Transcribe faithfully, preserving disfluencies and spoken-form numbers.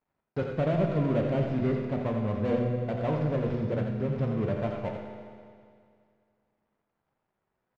S'esperava que l'huracà girés cap al nord-est a causa de les interaccions amb l'huracà Hawk.